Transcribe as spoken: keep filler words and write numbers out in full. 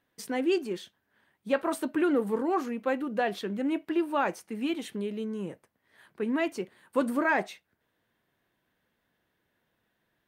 ясновидишь, я просто плюну в рожу и пойду дальше. Да мне плевать, ты веришь мне или нет. Понимаете? Вот врач